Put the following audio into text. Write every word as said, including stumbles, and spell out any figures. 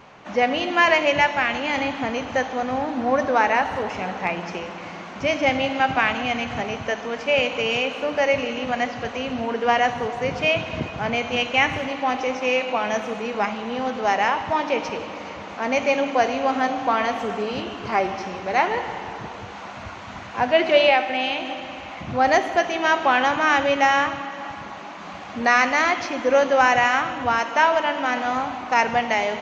જમીનમાં રહેલા પાણી અને ખનિજ તત્વોનું મૂળ દ્વારા શોષણ થાય છે. જે જમીનમાં પાણી અને ખનિજ તત્વો છે તે શું કરે? લીલી વનસ્પતિ મૂળ દ્વારા શોષે છે અને તે ક્યાં સુધી પહોંચે છે? પર્ણ સુધી વાહિનીઓ દ્વારા પહોંચે છે અને તેનું પરિવહન પર્ણ સુધી થાય છે. બરાબર. આગળ જોઈએ આપણે. વનસ્પતિમાં પર્ણમાં આવેલા નાના છિદ્રો દ્વારા વાતાવરણમાંનો કાર્બન ડાયોક્સાઇડ